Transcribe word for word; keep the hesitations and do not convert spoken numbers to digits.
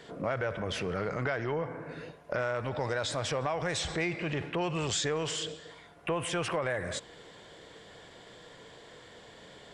não é, Beto Massura? Angariou uh, no Congresso Nacional o respeito de todos os seus, todos os seus colegas.